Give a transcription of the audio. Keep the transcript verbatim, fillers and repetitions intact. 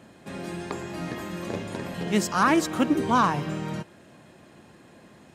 His eyes couldn't lie.